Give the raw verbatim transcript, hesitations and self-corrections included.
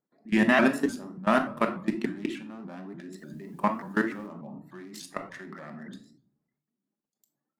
The analysis of non-configurational languages has been controversial among phrase structure grammars.